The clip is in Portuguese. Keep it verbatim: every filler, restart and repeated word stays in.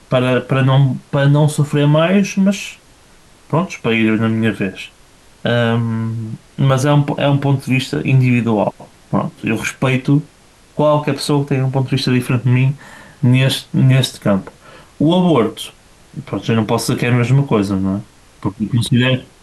para, para não, para não sofrer mais, mas pronto, para ir na minha vez. Ahm, mas é um, é um ponto de vista individual. Pronto, eu respeito qualquer pessoa que tenha um ponto de vista diferente de mim neste, neste campo. O aborto, pronto, eu não posso dizer que é a mesma coisa, não é? Porque eu considero.